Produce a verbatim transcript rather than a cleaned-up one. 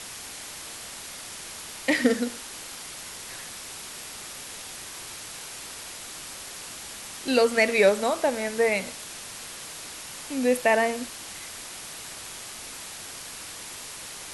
Los nervios, ¿no? También de, de estar ahí.